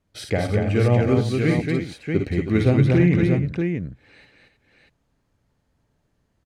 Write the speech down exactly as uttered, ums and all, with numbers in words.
Scavenger of the street, the pig was unclean.